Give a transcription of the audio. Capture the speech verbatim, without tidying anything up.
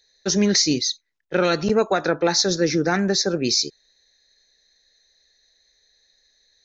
dos mil sis, relativa a quatre places d'ajudant de servici.